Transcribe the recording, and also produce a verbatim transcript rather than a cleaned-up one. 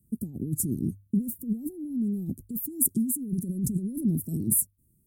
Workout routine. With the weather warming up, it feels easier to get into the rhythm of things.